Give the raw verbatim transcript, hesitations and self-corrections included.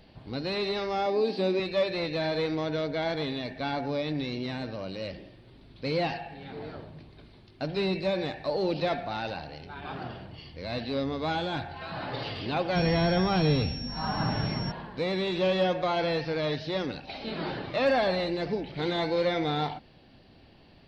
မသေးကြပါဘူးဆိုပြီးတိုက်တေတာတွေမော်တော်ကားတွေနဲ့ကာကွယ်နေ냐တော့လေတရားအသေးဓာတ်နဲ့အိုဓာတ်ပါလာတယ်ဒကာကျွယ်မပါလားနောက်ကဒကာဓမ္မတွေသေးသေးချာချာပါတယ်ဆိုတော့ရှင်းမလားအဲ့ဒါတွေနှစ်ခုခန္ဓာကိုယ်ထဲမှာ